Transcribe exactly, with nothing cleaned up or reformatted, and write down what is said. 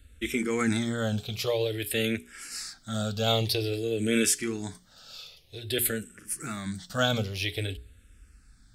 You can go in here and control everything uh, down to the little minuscule different um, parameters you can